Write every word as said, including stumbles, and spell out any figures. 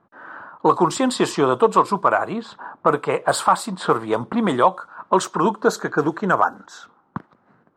La conscienciació de tots els operaris perquè es facin servir en primer lloc els productes que caduquin abans.